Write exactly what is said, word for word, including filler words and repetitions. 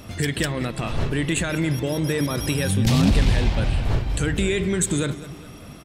फिर क्या होना था, ब्रिटिश आर्मी बॉम्ब दे मारती है सुल्तान के महल पर। अड़तीस मिनट्स गुजर